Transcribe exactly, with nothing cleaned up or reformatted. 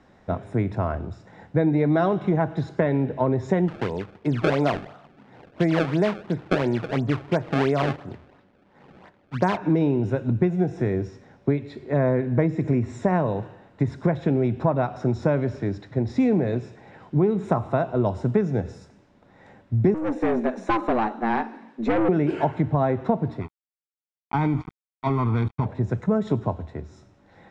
up three times, then the amount you have to spend on essentials is going up. So you have less to spend on discretionary items. That means that the businesses which uh, basically sell discretionary products and services to consumers will suffer a loss of business. Businesses that suffer like that generally occupy property, and a lot of those properties are commercial properties.